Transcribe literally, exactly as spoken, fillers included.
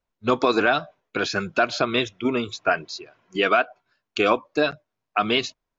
No podrà presentar-se a més d'una instància, llevat que opte a més